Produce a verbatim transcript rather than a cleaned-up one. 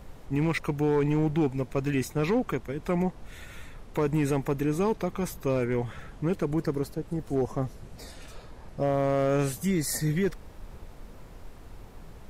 Немножко было неудобно подлезть ножовкой, поэтому под низом подрезал, так оставил. Но это будет обрастать неплохо. А, здесь ветка